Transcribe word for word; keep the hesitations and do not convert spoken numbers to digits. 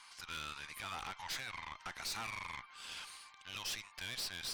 dedicada a coser, a casar los intereses